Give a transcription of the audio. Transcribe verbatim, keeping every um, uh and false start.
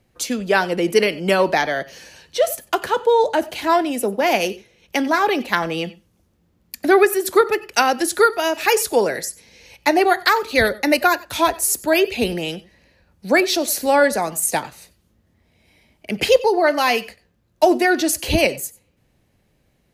too young and they didn't know better. Just a couple of counties away in Loudoun County, there was this group of uh, this group of high schoolers, and they were out here and they got caught spray painting racial slurs on stuff. And people were like, oh, they're just kids.